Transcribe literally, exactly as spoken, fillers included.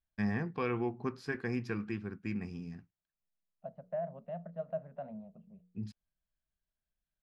हैं, पर वो खुद से कहीं चलती फिरती नहीं है। अच्छा, पैर होते हैं पर चलता फिरता नहीं है कुछ भी।